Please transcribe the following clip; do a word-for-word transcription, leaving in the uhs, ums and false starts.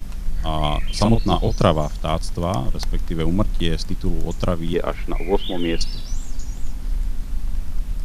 A samotná otrava vtáctva, respektíve úmrtie z titulu otravy, je až na ôsmom mieste.